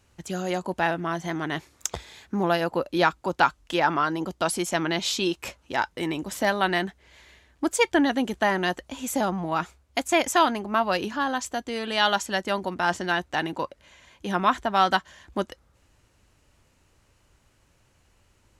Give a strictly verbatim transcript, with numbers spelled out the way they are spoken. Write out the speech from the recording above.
että joo, joku päivä mä oon semmoinen, mulla on joku jakkutakki ja mä oon niinku tosi semmoinen chic ja niinku sellainen. Mutta sitten on jotenkin tajunnut, että ei se on mua. Että se, se on niinku, mä voin ihailla sitä tyyliä, olla sillä, että jonkun päällä se näyttää niinku ihan mahtavalta, mutta